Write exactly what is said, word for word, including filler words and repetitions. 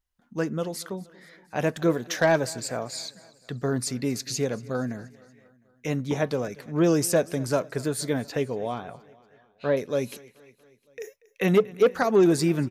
late middle school, I'd have to go over to Travis's house to burn C Ds because he had a burner. And you had to like really set things up because this was going to take a while, right? Like, and it, it probably was even